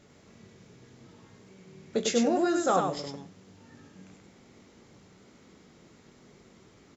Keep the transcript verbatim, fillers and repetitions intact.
почему вы замужем